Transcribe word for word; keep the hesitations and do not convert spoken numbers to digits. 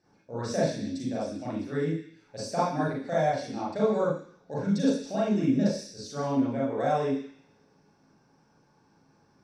a recession in two thousand twenty-three, a stock market crash in October, or who just plainly missed the strong November rally,